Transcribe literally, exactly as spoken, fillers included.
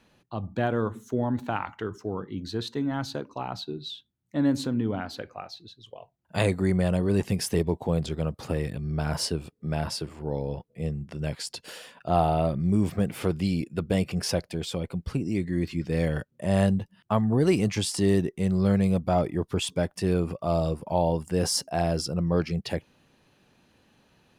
a better form factor for existing asset classes, and then some new asset classes as well. I agree, man. I really think stablecoins are going to play a massive, massive role in the next uh, movement for the the banking sector. So I completely agree with you there. And I'm really interested in learning about your perspective of all of this as an emerging tech